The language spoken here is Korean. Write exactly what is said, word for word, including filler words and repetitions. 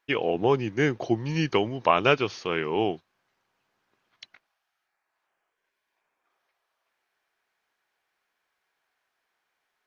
이 어머니는 고민이 너무 많아졌어요.